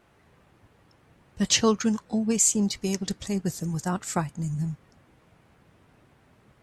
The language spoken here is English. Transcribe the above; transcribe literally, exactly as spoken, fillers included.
The children always seemed to be able to play with them without frightening them.